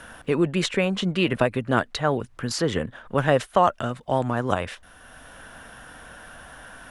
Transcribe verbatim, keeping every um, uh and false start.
It would be strange indeed if I could not tell with precision what I have thought of all my life.